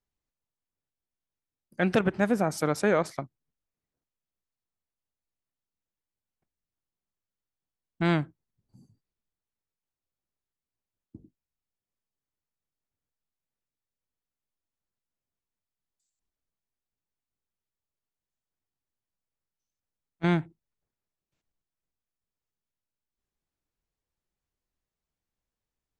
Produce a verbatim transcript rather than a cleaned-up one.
انتر بتنافس على الثلاثيه اصلا. امم. امم.